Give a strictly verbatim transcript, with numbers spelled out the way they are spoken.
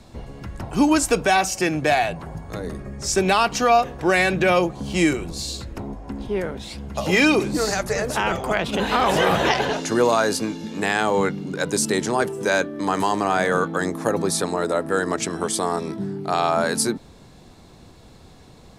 Who was the best in bed? Right. Sinatra, Brando, Hughes. Hughes. Oh, Hughes. You don't have to answer that question. Oh, okay. To realize now, at this stage in life, that my mom and I are, are incredibly similar, that I very much am her son. Uh, it's a